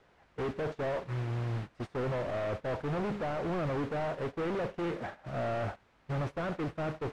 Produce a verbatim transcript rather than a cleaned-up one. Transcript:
e perciò mh, ci sono uh, poche novità. Una novità è quella che uh, nonostante il fatto